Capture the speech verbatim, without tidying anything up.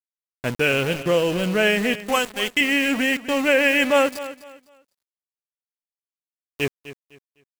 And then grow enraged when they hear ignoramus. If, if, if, if,